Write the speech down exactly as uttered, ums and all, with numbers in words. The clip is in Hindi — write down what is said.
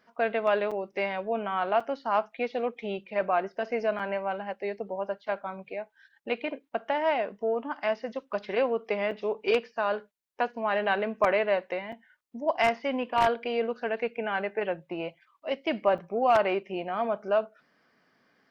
करने वाले होते हैं, वो नाला तो साफ किए, चलो ठीक है, बारिश का सीजन आने वाला है तो ये तो बहुत अच्छा काम किया। लेकिन पता है वो ना ऐसे जो कचरे होते हैं जो एक साल तक हमारे नाले में पड़े रहते हैं, वो ऐसे निकाल के ये लोग सड़क के किनारे पे रख दिए, और इतनी बदबू आ रही थी ना, मतलब